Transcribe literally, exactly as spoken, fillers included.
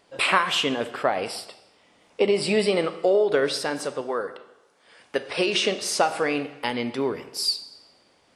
passion of Christ, it is using an older sense of the word, the patient suffering and endurance.